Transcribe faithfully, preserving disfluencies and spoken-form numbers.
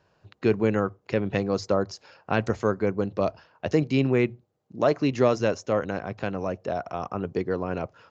Goodwin or Kevin Pangos starts. I'd prefer Goodwin, but I think Dean Wade likely draws that start, and I, I kind of like that uh, on a bigger lineup.